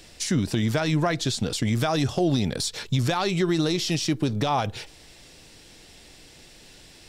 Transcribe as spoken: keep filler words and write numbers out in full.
truth, or you value righteousness, or you value holiness, you value your relationship with God,